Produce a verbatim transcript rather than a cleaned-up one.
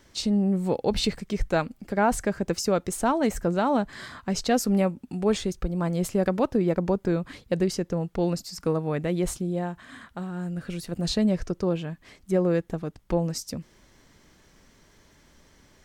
очень в общих каких-то красках это все описала и сказала, а сейчас у меня больше есть понимание. Если я работаю, я работаю, я даюсь этому полностью с головой, да, если я а, нахожусь в отношениях, то тоже делаю это вот полностью.